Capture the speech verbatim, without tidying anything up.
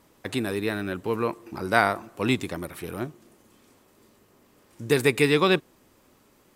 Aquí no dirían en el pueblo, maldad política me refiero, ¿eh? Desde que llegó de